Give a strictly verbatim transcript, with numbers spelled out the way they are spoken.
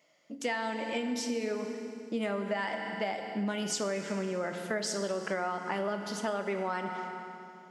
down into, you know, that, that money story from when you were first a little girl. I love to tell everyone,